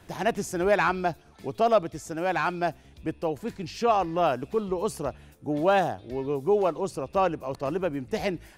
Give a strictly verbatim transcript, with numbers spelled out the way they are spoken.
امتحانات الثانويه العامه وطلبه الثانويه العامه بالتوفيق ان شاء الله لكل اسره جواها وجوه الاسره طالب او طالبه بيمتحن